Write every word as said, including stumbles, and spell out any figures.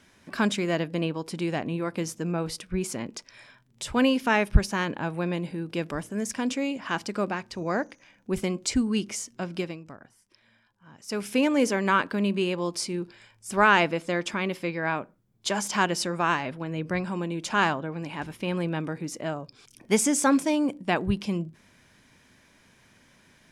country that have been able to do that. New York is the most recent. twenty-five percent of women who give birth in this country have to go back to work within two weeks of giving birth. Uh, so families are not going to be able to thrive if they're trying to figure out just how to survive when they bring home a new child or when they have a family member who's ill. This is something that we can